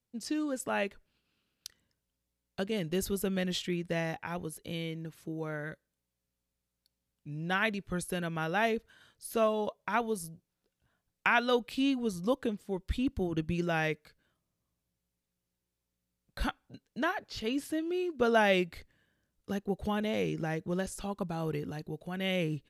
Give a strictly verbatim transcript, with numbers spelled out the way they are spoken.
And two, it's like, again, this was a ministry that I was in for ninety percent of my life. So I was, I low key was looking for people to be like, not chasing me, but like, like, well, Kwane, like, well, let's talk about it. Like, well, Kwane,